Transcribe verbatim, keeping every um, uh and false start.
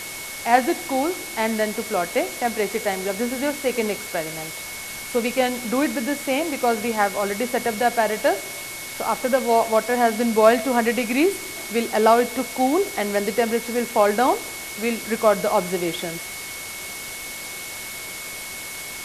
as it cools, and then to plot a temperature time graph. This is your second experiment. So we can do it with the same because we have already set up the apparatus. So after the wa water has been boiled to one hundred degrees, we will allow it to cool, and when the temperature will fall down, we will record the observations.